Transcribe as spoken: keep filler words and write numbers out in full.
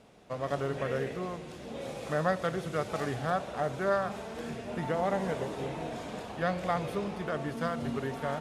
Maka daripada itu, memang tadi sudah terlihat ada tiga orang ya dok, yang langsung tidak bisa diberikan